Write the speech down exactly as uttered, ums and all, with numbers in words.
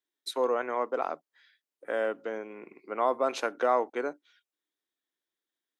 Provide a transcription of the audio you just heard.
صوره يعني وهو بيلعب، آه، بن... بنقعد بقى نشجعه وكده.